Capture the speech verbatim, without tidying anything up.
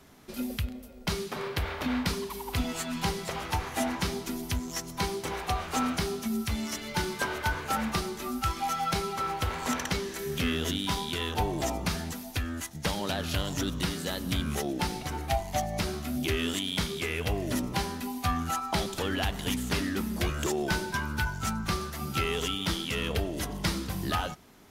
Guerriero dans la jungle des animaux. Guerriero entre la griffe et le couteau. Guerriero, la